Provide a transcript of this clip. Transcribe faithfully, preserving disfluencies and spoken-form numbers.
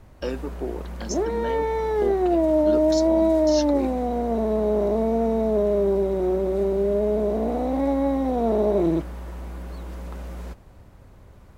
overboard as the male orchid looks on screen.